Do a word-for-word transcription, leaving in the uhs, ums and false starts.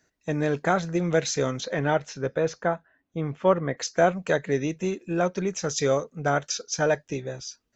En el cas d'inversions en arts de pesca, informe extern que acrediti la utilització d'arts selectives.